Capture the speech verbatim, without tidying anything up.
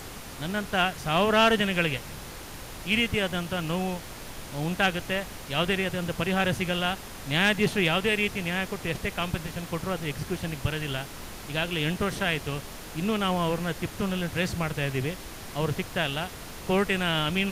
ನನ್ನಂಥ ಸಾವಿರಾರು ಜನಗಳಿಗೆ ಈ ರೀತಿಯಾದಂಥ ನೋವು ಉಂಟಾಗುತ್ತೆ. ಯಾವುದೇ ರೀತಿಯಾದಂಥ ಪರಿಹಾರ ಸಿಗಲ್ಲ. ನ್ಯಾಯಾಧೀಶರು ಯಾವುದೇ ರೀತಿ ನ್ಯಾಯ ಕೊಟ್ಟು ಎಷ್ಟೇ ಕಾಂಪನ್ಸೇಷನ್ ಕೊಟ್ಟರು ಅದು ಎಕ್ಸಿಕ್ಯೂಷನ್ಗೆ ಬರೋದಿಲ್ಲ. ಈಗಾಗಲೇ ಎಂಟು ವರ್ಷ ಆಯಿತು, ಇನ್ನೂ ನಾವು ಅವ್ರನ್ನ ತಿಪ್ಟೂನಲ್ಲಿ ಟ್ರೇಸ್ ಮಾಡ್ತಾ ಇದ್ದೀವಿ, ಅವರು ಸಿಗ್ತಾ ಇಲ್ಲ. ಕೋರ್ಟಿನ ಅಮೀನ್